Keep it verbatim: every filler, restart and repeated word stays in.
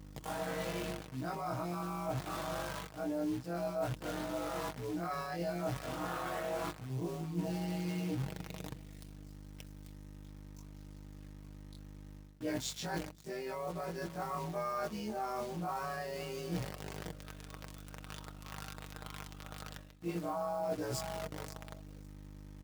नमः अनंत गुणाय भूम्ने यच्छक्तयो वदतां वादिनां भाई विवादस्